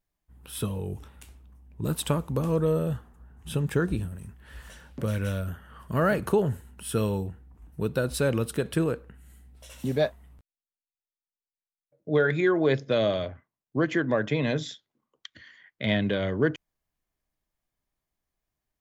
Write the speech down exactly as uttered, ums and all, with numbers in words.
So let's talk about uh, some turkey hunting. But, uh, all right, cool. So with that said, let's get to it. You bet. We're here with uh, Richard Martinez. And uh, Richard